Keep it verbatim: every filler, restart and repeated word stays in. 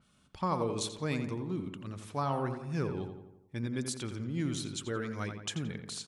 Apollo's playing the lute on a flowery hill in the midst of the muses wearing light tunics.